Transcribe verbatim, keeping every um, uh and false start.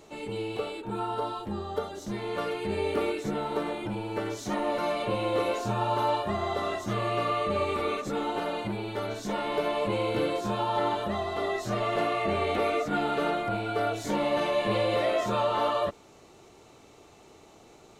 Shady, bravo, shady, shiny, shady, bravo, shady, shiny, shady, bravo, shady, shiny, shady, bravo.